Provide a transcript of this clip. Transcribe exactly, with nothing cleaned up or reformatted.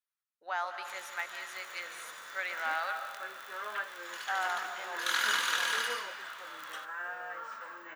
Well, because my music is pretty loud. Um,